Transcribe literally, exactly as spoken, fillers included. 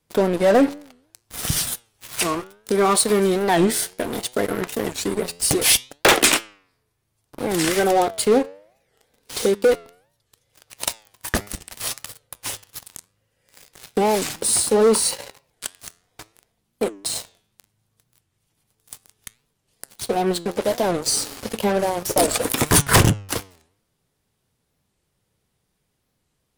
going together. Um, you're also going to need a knife. Got a nice bright orange knife so you guys can see it. And you're going to want to take it and slice it. So I'm just going to put that down. Let's put the camera down and slice it.